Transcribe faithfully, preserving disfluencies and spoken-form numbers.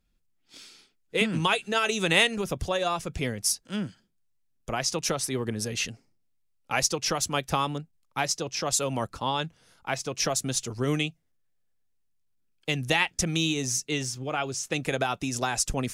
It mm. might not even end with a playoff appearance. Mm. But I still trust the organization. I still trust Mike Tomlin. I still trust Omar Khan. I still trust Mister Rooney. And that, to me, is is what I was thinking about these last twenty-four